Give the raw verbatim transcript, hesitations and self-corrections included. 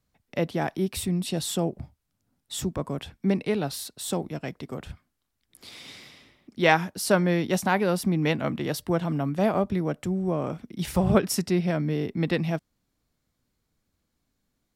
at jeg ikke synes, jeg sov super godt. Men ellers sov jeg rigtig godt. Ja, som øh, jeg snakkede også med min mand om det. Jeg spurgte ham om, hvad oplever du og, i forhold til det her med, med den her